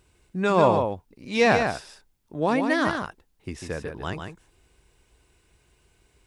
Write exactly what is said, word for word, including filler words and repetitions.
No. no. Yes. yes. Why, Why not? not? He said, he said at length. length.